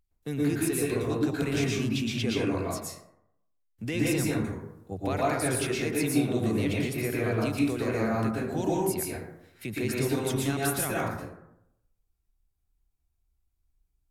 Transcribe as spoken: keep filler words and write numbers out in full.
încât să le producă prejudicii celorlalți. De exemplu, o parte a societății moldovenești este relativ tolerantă cu corupția, fiindcă este o noțiune abstractă.